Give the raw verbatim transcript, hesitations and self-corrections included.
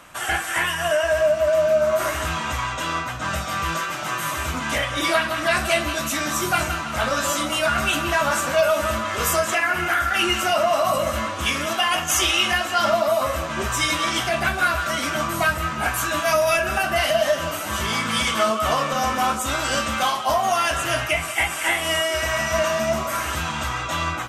言わぬがけの中止だ。楽しみはみんな忘れろ。嘘じゃないぞ、夕立だぞ。うちにいて黙っているんだ。夏が終わるまで君のこともずっとお預け。